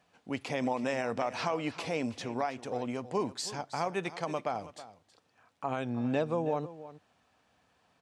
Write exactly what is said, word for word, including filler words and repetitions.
we came on air about how you came to write all your books. How, how did it come about? I never want